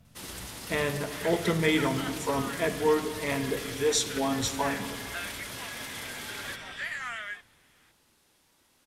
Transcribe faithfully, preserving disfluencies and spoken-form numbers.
An ultimatum from Edward and this one's final.